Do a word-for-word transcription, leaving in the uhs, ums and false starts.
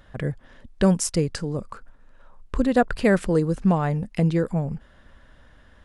Don't stay to look. Put it up carefully with mine and your own.